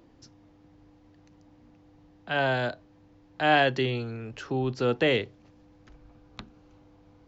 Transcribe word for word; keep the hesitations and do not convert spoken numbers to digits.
uh, adding to the day